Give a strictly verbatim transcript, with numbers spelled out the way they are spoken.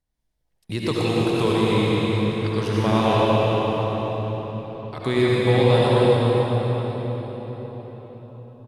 Je to kluk, ktorý akože mal, ako je bol na ňom